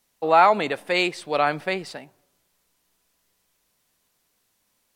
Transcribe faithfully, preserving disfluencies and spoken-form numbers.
allow me to face what I'm facing.